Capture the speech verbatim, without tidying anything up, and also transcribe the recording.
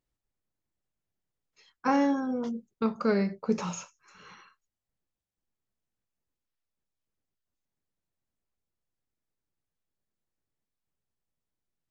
Ah, ok, coitado.